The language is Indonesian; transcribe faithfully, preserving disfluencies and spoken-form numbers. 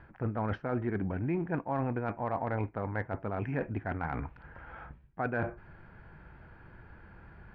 tentang nostalgia jika dibandingkan orang dengan orang-orang yang mereka telah lihat di kanan. Pada